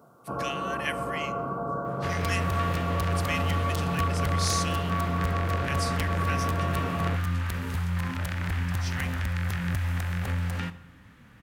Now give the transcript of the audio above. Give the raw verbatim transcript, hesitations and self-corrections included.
God, every human that's made in your image and likeness, every soul that's here present. Strength.